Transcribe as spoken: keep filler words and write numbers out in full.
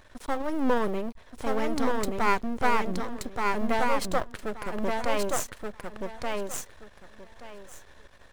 The following morning they went on to Baden-Baden, and there they stopped for a couple of days.